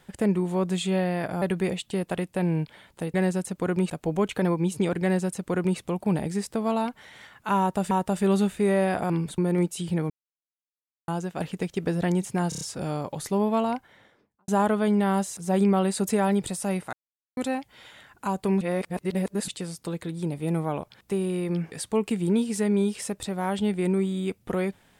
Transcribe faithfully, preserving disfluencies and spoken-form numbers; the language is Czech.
ten důvod, že v té době ještě tady ten tady organizace podobných, ta pobočka nebo místní organizace podobných spolků neexistovala a ta, ta filozofie um, jmenujících nebo název Architekti bez hranic nás uh, oslovovala. Zároveň nás zajímaly sociální přesahy v architektuře a tomu, že ještě za tolik lidí nevěnovalo. Ty spolky v jiných zemích se převážně věnují projektu